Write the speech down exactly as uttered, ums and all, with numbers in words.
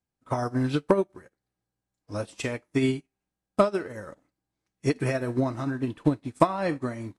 carbon is appropriate. Let's check the other arrow. It had a one hundred twenty-five grain